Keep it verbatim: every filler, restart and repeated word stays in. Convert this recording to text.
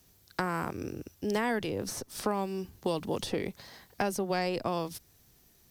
um, narratives from World War Two as a way of